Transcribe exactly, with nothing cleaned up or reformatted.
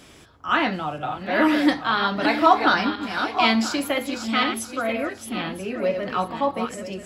I am not a doctor, um, but I called mine, yeah. and she said you can spray your candy with an alcohol-based